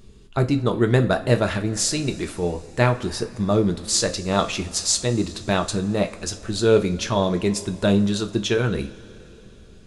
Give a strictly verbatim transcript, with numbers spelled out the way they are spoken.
I did not remember ever having seen it before. Doubtless at the moment of setting out she had suspended it about her neck as a preserving charm against the dangers of the journey.